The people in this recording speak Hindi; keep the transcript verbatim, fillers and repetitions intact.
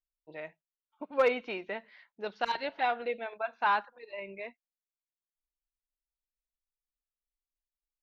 है। वही चीज है, जब सारे फैमिली मेंबर साथ में रहेंगे।